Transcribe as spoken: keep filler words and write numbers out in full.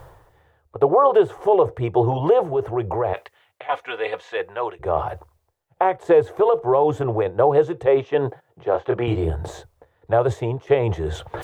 But the world is full of people who live with regret after they have said no to God. Acts says Philip rose and went, no hesitation, just obedience. Now the scene changes.